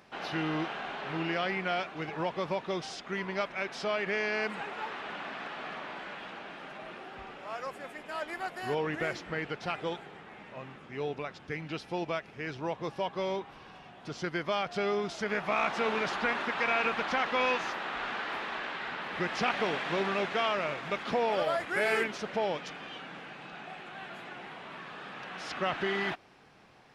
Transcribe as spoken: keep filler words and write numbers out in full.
To Muliaina with Rokovoko screaming up outside him. Rory Best made the tackle on the All Blacks' dangerous fullback. Here's Rokovoko to Sivivatu. Sivivatu with the strength to get out of the tackles. Good tackle, Ronan O'Gara. McCall there in support. Scrappy.